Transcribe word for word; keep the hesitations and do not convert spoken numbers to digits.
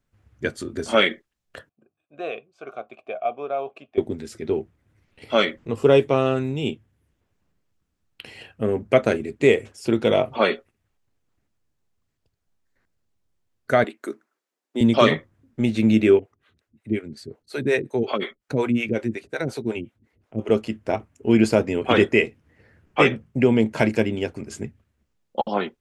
やつです。はい。で、それ買ってきて油を切っておくんですけど、はい。フライパンにあのバター入れて、それからはい。ガーリック、ニンニクのはい。みじん切りを入れるんですよ。それで、こう、はい。香りが出てきたら、そこに油を切ったオイルサーディンを入はい。れて、で、はい。両面カリカリに焼くんですね。あ、はい。